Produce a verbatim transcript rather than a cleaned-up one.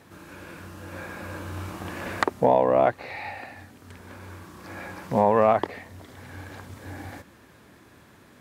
Wall rock, wall rock.